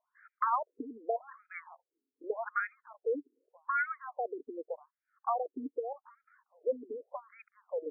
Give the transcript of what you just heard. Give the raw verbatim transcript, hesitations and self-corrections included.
آپ کی بہت مہربانی ہوگی، اور اپنی